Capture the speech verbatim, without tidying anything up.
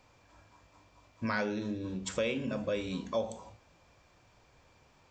màu phén là bị ô